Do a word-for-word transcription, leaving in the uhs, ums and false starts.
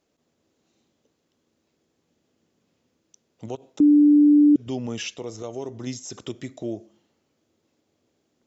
Вот ты думаешь, что разговор близится к тупику.